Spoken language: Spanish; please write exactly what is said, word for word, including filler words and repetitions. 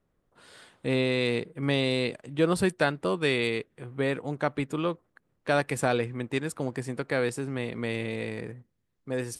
Eh, me, yo no soy tanto de ver un capítulo cada que sale, ¿me entiendes? Como que siento que a veces me, me, me